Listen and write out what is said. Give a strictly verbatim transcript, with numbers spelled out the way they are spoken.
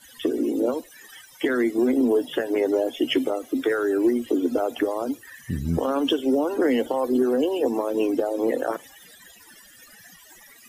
to email. Gary Greenwood sent me a message about the barrier reef is about gone. Mm-hmm. Well, I'm just wondering if all the uranium mining down here,